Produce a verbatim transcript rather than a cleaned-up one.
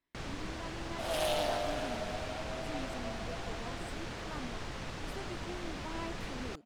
जोंनि जोंनि गथ'आ जि खालामो बिसोर बेखौ नुबाय थायो